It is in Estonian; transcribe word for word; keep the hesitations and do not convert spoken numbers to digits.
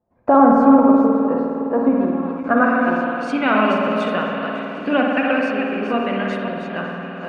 ta on sinuvõistlustes, ta südib, ta märkas, sina valutad südant, ta tuleb tagasi ja lubab ennast muuta.